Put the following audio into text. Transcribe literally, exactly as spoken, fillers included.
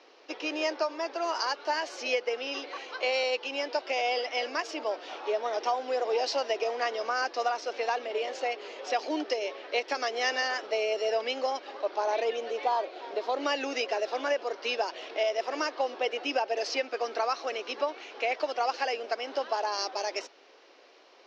quinientos metros hasta siete mil quinientos, que es el, el máximo. Y bueno, estamos muy orgullosos de que un año más toda la sociedad almeriense se junte esta mañana de, de domingo pues para reivindicar de forma lúdica, de forma deportiva, eh, de forma competitiva, pero siempre con trabajo en equipo, que es como trabaja el ayuntamiento para, para que